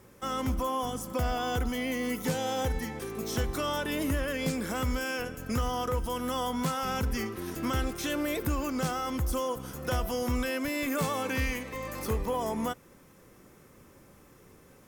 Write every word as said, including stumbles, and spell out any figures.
هم باز برمیگردی، چه کاریه این همه نارو و نامردی؟ من که میدونم تو دووم نمیاری، تو با من